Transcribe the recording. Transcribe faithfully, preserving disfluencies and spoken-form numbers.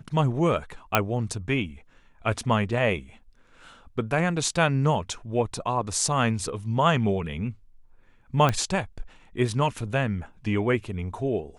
At my work I want to be, at my day. But they understand not what are the signs of my morning. My step is not for them the awakening call.